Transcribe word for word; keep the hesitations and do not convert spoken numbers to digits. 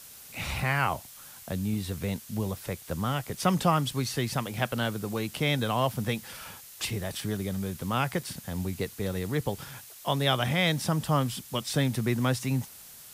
how a news event will affect the market. Sometimes we see something happen over the weekend and I often think, gee, that's really going to move the markets, and we get barely a ripple. On the other hand, sometimes what seem to be the most in-